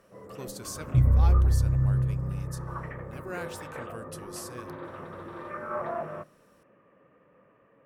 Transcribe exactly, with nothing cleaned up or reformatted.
Close to seventy-five percent of marketing leads never actually convert to a sale.